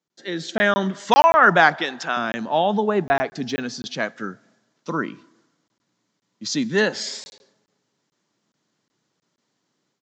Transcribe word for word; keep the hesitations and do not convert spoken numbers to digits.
is found far back in time, all the way back to Genesis chapter three. You see, this